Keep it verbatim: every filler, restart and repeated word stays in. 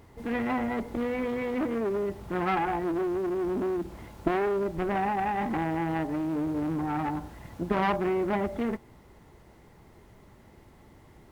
Добрий вечір.